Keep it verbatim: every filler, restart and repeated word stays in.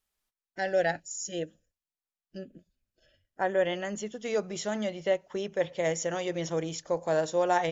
Allora, sì. Mm. Allora, innanzitutto io ho bisogno di te qui perché se no io mi esaurisco qua da sola